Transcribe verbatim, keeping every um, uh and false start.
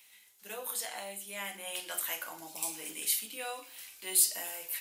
Drogen ze uit? Ja, nee. En dat ga ik allemaal behandelen in deze video. Dus uh, ik